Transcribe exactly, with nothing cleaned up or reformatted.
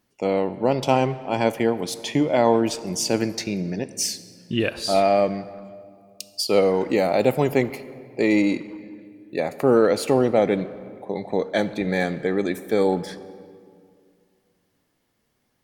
The runtime I have here was two hours and seventeen minutes. Yes. Um, so, yeah, I definitely think they, yeah, for a story about an quote-unquote empty man, they really filled